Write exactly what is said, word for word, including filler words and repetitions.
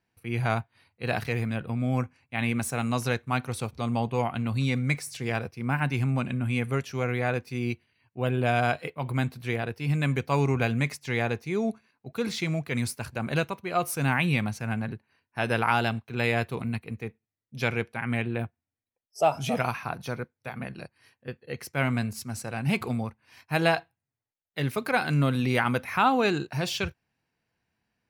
فيها إلى آخره من الأمور. يعني مثلا نظرة مايكروسوفت للموضوع أنه هي mixed reality، ما عاد يهمهم أنه هي virtual reality ولا augmented reality، هن بيطوروا للmixed reality و... وكل شيء ممكن يستخدم إلى تطبيقات صناعية مثلا ال... هذا العالم كلياته أنك أنت تجرب تعمل صح جراحة، تجرب تعمل experiments مثلا، هيك أمور. هلأ الفكرة أنه اللي عم تحاول هالشركة